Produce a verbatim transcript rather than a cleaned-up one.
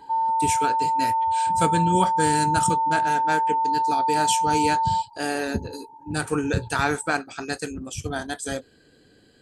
مقضيش وقت هناك. فبنروح بناخد م- مركب بنطلع بيها شوية، آه، ناكل. انت عارف بقى المحلات المشهورة هناك زي